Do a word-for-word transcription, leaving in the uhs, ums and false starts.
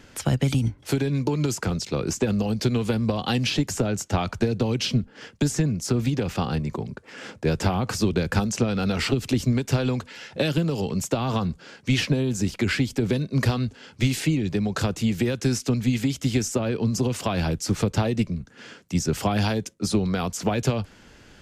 zwei Berlin. Für den Bundeskanzler ist der neunte November ein Schicksalstag der Deutschen bis hin zur Wiedervereinigung. Der Tag, so der Kanzler in einer schriftlichen Mitteilung, erinnere uns daran, wie schnell sich Geschichte wenden kann, wie viel Demokratie wert ist und wie wichtig es sei, unsere Freiheit zu verteidigen. Diese Freiheit, so Merz weiter,